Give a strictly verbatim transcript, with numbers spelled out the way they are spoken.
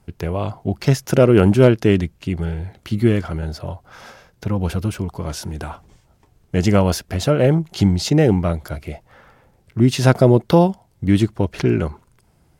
때와 오케스트라로 연주할 때의 느낌을 비교해 가면서 들어보셔도 좋을 것 같습니다. 매직아워 스페셜 M 김신의 음반가게, 루이치 사카모토 뮤직 포 필름,